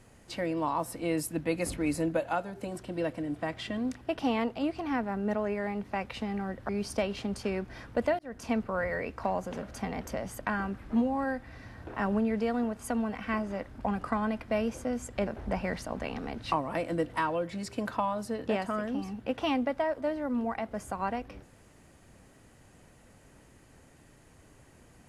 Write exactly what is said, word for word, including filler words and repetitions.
Hearing loss is the biggest reason, but other things can be like an infection? It can. You can have a middle ear infection or, or eustachian tube, but those are temporary causes of tinnitus. Um, more uh, when you're dealing with someone that has it on a chronic basis, it's the hair cell damage. All right, and then allergies can cause it yes, at times? Yes, it can. It can, but th those are more episodic.